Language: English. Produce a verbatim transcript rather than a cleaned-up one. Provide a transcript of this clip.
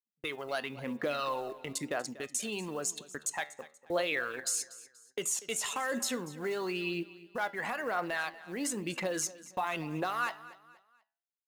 they were letting him go in two thousand fifteen was to protect the players. It's it's hard to really wrap your head around that reason, because by not